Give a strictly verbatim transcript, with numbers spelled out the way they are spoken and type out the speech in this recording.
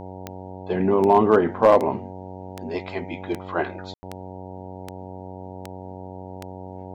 They're no longer a problem, and they can be good friends.